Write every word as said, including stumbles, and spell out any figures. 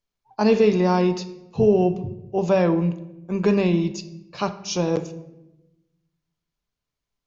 anifeiliaid pob o fewn yn gwneud cartref.